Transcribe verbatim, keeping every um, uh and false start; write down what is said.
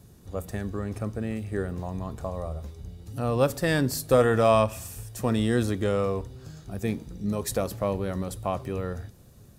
Left Hand Brewing Company here in Longmont, Colorado. Uh, Left Hand started off twenty years ago. I think milk stout's probably our most popular.